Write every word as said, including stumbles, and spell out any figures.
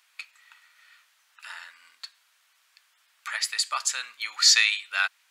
and press this button, you'll see that